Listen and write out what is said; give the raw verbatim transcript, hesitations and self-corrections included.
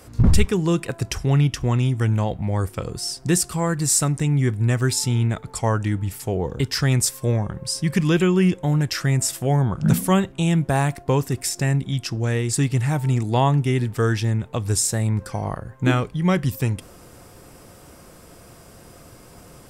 Take a look at the twenty twenty Renault Morphos. This car does something you have never seen a car do before. It transforms. You could literally own a transformer. The front and back both extend each way, so you can have an elongated version of the same car. Now, you might be thinking,